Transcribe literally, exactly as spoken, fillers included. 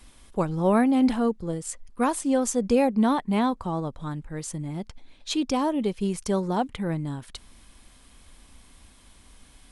Forlorn and hopeless, Graciosa dared not now call upon Percinet. She doubted if he still loved her enough